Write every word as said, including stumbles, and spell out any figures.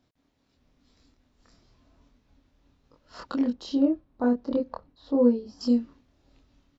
включи патрик суэйзи